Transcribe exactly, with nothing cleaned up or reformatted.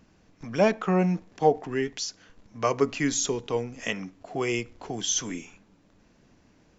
Blackcurrant Pork Ribs, Barbecue Sotong and Kueh Kosui